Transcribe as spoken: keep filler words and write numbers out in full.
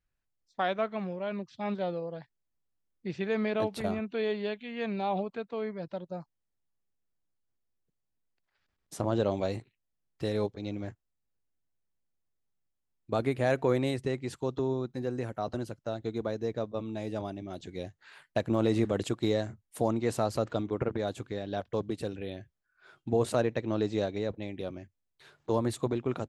फायदा कम हो रहा है, नुकसान ज़्यादा हो रहा है। इसीलिए मेरा अच्छा। ओपिनियन तो यही है कि ये ना होते तो ही बेहतर था। समझ रहा हूँ भाई तेरे ओपिनियन में। बाकी खैर कोई नहीं, इस देख इसको तू इतनी जल्दी हटा तो नहीं सकता, क्योंकि भाई देख अब हम नए ज़माने में आ चुके हैं। टेक्नोलॉजी बढ़ चुकी है। फ़ोन के साथ साथ कंप्यूटर भी आ चुके हैं, लैपटॉप भी चल रहे हैं। बहुत सारी टेक्नोलॉजी आ गई है अपने इंडिया में। तो हम इसको बिल्कुल